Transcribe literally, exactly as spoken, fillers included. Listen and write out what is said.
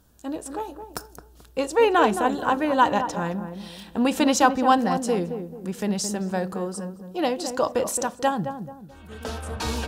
And it's great. It's really nice. I, I really like that time. And we finished L P one there too. We finished some vocals and, you know, just got a bit of stuff done.